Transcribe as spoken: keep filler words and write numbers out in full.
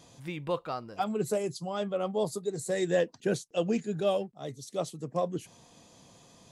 the book on this? I'm going to say it's mine, but I'm also going to say that just a week ago, I discussed with the publisher